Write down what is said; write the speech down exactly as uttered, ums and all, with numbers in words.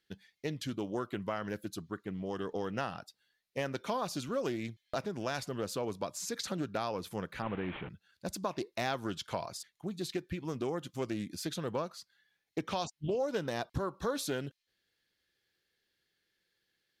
into the work environment if it's a brick and mortar or not. And the cost is really, I think the last number I saw was about six hundred dollars for an accommodation. That's about the average cost. Can we just get people indoors for the six hundred bucks? It costs more than that per person.